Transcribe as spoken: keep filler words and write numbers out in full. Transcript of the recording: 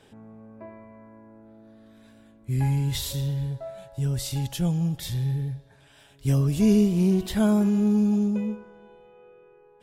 于是游戏终止，又一场